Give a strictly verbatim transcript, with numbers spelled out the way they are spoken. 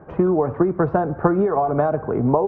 two or three percent per year automatically. Most